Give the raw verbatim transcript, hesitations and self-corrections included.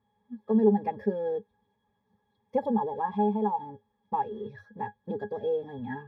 ก็ไม่รู้เหมือนกันคือที่คุณหมอบอกว่าให้ให้ลองปล่อยแบบอยู่กับตัวเองอะไรอย่างเงี้ย